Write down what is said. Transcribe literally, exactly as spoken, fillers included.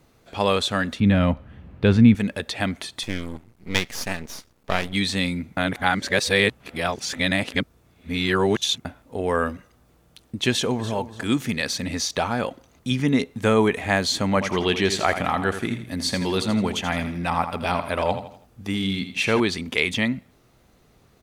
Paulo Sorrentino doesn't even attempt to make sense by using, I'm going to say it, or just overall goofiness in his style. Even it, though it has so much religious iconography and symbolism, which I am not about at all, the show is engaging.